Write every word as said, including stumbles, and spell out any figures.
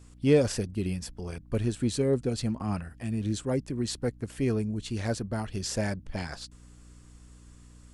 "Yeah," said Gideon Spilett, "but his reserve does him honor, and it is right to respect the feeling which he has about his sad past."